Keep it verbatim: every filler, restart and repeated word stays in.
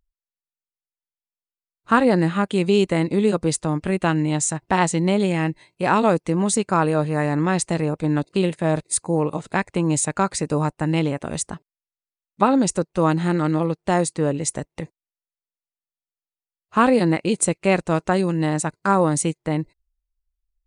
Harjanne haki viiteen yliopistoon Britanniassa, pääsi neljään ja aloitti musikaaliohjaajan maisteriopinnot Guildford School of Actingissa kaksituhattaneljätoista. Valmistuttuaan hän on ollut täystyöllistetty. Harjanne itse kertoo tajunneensa kauan sitten,